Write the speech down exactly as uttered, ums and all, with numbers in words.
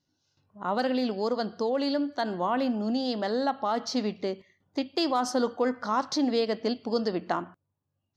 அவர்களில் ஒருவன் தோளிலும் தன் வாளின் நுனியை மெல்ல பாய்ச்சிவிட்டு திட்டி வாசலுக்குள் காற்றின் வேகத்தில் புகுந்து விட்டான்.